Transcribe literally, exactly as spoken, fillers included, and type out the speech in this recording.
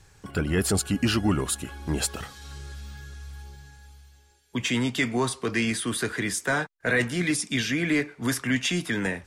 Тольяттинский и Жигулевский. Нестор. Ученики Господа Иисуса Христа родились и жили в исключительное,